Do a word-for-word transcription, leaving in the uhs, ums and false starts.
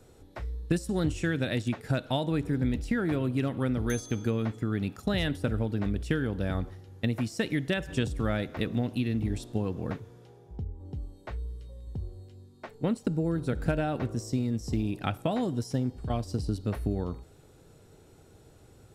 This will ensure that as you cut all the way through the material, you don't run the risk of going through any clamps that are holding the material down. And if you set your depth just right, it won't eat into your spoil board. Once the boards are cut out with the C N C, I follow the same process as before.